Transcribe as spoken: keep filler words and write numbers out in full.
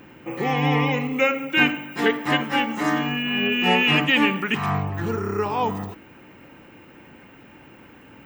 Hunden den Kecken, den Sieg in den Blick geraubt,